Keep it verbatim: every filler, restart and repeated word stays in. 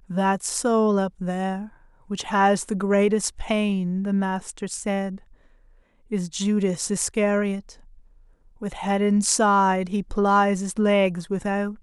That soul up there, which has the greatest pain, the Master said, is Judas Iscariot. With head inside he plies his legs without.